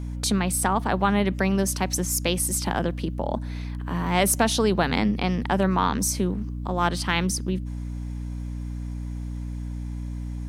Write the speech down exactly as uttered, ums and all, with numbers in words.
to myself, I wanted to bring those types of spaces to other people, uh, especially women and other moms who a lot of times we've